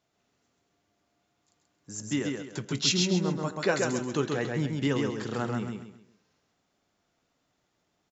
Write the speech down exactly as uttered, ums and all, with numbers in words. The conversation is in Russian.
Сбер, ты почему нам показывают только одни белые экраны?